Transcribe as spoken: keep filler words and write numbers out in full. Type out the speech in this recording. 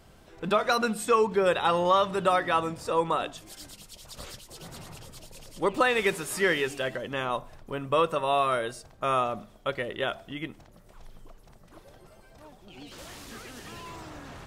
The Dark Goblin's so good. I love the Dark Goblin so much. We're playing against a serious deck right now. When both of ours, um, okay, yeah, you can.